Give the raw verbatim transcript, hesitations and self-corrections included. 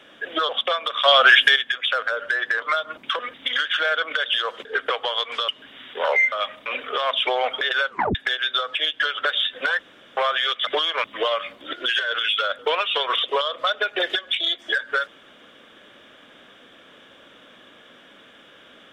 Yoxdan da xaricdeydim, səfərdeydim. Mən yüklərim də yox, qabağında. Soğuk elə verirlər ki, gözbəsinə var, yox, buyurun, var üzərinizdə. Onu soruşdular. Mən də dedim ki,